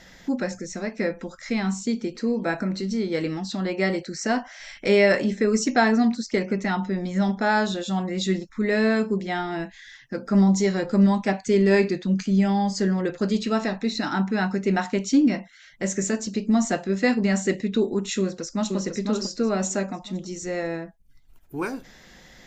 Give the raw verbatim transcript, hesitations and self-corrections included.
Ou parce que c'est vrai que pour créer un site et tout, bah comme tu dis, il y a les mentions légales et tout ça. Et euh, il fait aussi par exemple tout ce qui est le côté un peu mise en page, genre les jolies couleurs ou bien euh, euh, comment dire, euh, comment capter l'œil de ton client selon le produit. Tu vas faire plus un peu un côté marketing. Est-ce que ça typiquement ça peut faire ou bien c'est plutôt autre chose? Parce que moi je pensais plutôt aussitôt à ça quand tu me disais. euh, Ouais,